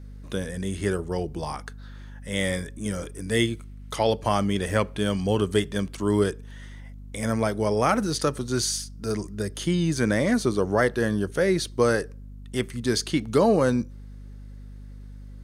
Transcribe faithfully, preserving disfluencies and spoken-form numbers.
and they hit a roadblock, and you know, and they call upon me to help them, motivate them through it. And I'm like, well, a lot of this stuff is just the the keys and the answers are right there in your face, but if you just keep going,